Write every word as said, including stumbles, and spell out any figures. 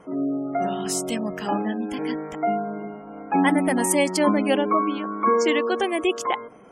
どうしても顔が見たかった。あなたの成長の喜びを知ることができた。